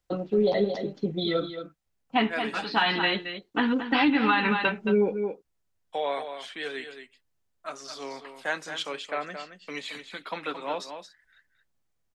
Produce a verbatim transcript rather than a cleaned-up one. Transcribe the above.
und Reality-T V. Kennst du wahrscheinlich. Was ist deine Meinung dazu? Boah, schwierig. Also so Fernsehen schaue ich gar nicht. Für mich komplett raus.